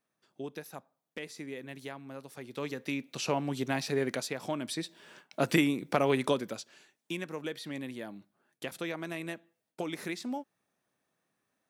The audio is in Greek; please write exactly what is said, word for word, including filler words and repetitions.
ούτε θα πέσει η ενέργειά μου μετά το φαγητό, γιατί το σώμα μου γυρνάει σε διαδικασία χώνευσης, δηλαδή παραγωγικότητας. Είναι προβλέψιμη η ενέργειά μου. Και αυτό για μένα είναι πολύ χρήσιμο.